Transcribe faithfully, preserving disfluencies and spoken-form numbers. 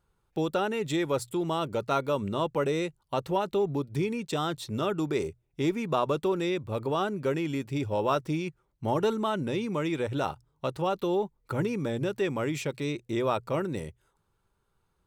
પોતાને જે વસ્તુમાં ગતાગમ ન પડે, અથવા તો બુદ્ધિની ચાંચ ન ડૂબે, એવી બાબતોને ભગવાન ગણી લીધી હોવાથી, મોડલમાં નહીં મળી રહેલા, અથવા તો ઘણી મહેનતે મળી શકે, એવા કણને